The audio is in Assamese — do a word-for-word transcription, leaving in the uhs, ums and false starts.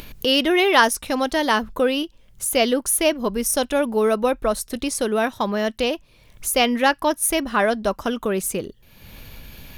এইদৰে ৰাজক্ষমতা লাভ কৰি চেলুকছে ভৱিষ্যতৰ গৌৰৱৰ প্ৰস্তুতি চলোৱাৰ সময়তে চেণ্ড্ৰাকটছে ভাৰত দখল কৰিছিল।